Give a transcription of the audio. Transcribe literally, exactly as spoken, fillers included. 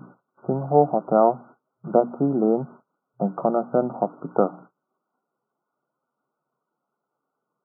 Sing Hoe Hotel, Battery Lane, and Connexion Hospital.